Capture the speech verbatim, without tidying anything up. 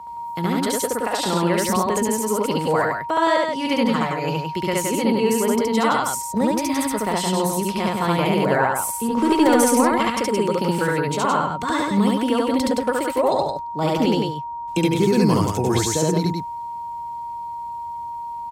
And I'm just the professional your small business was looking for. But you didn't hire me because you didn't use LinkedIn Jobs. LinkedIn has professionals you can't find anywhere else, including those who aren't actively looking for a new job, but might be open to the perfect role, like me. In a given month, over seventy